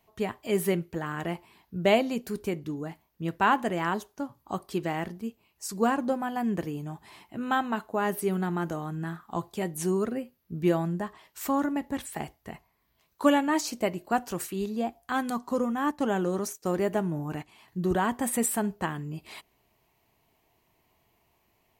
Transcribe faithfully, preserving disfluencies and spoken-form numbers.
coppia esemplare, belli tutti e due. Mio padre alto, occhi verdi, sguardo malandrino, mamma quasi una Madonna, occhi azzurri, bionda, forme perfette. Con la nascita di quattro figlie hanno coronato la loro storia d'amore, durata sessant'anni,